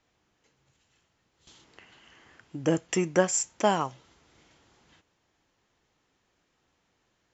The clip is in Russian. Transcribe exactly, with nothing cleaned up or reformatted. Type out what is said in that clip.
да ты достал